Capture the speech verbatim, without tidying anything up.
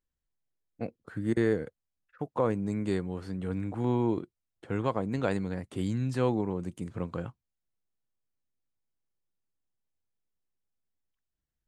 어, 그게 효과가 있는 게 무슨 연구 결과가 있는 거 아니면 그냥 개인적으로 느낀 그런가요?